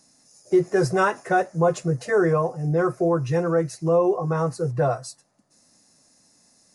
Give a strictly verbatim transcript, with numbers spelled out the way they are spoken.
It does not cut much material and therefore generates low amounts of dust.